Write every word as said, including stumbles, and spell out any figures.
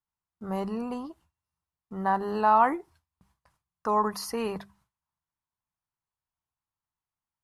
மெல்லி நல்லாள் தோள்சேர்